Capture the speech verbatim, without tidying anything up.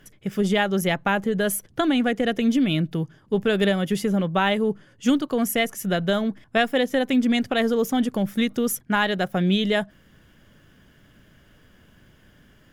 Refugiados e apátridas também vai ter atendimento. O programa Justiça no Bairro, junto com o Sesc Cidadão, vai oferecer atendimento para a resolução de conflitos na área da família,